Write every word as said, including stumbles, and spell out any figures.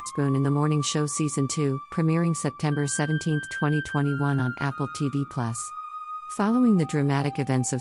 Spoon in the Morning Show Season two, premiering September seventeenth, twenty twenty-one on Apple T V plus. Following the dramatic events of